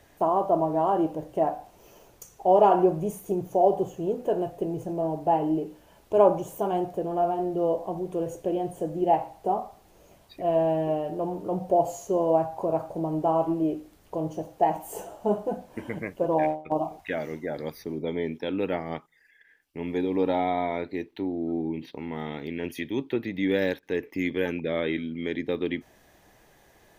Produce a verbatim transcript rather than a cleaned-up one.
stata magari, perché ora li ho visti in foto su internet e mi sembrano belli, però giustamente non avendo avuto l'esperienza diretta Sì. eh, non, non posso, ecco, raccomandarli con certezza per ora. Chiaro, chiaro, assolutamente. Allora non vedo l'ora che tu, insomma, innanzitutto ti diverta e ti prenda il meritato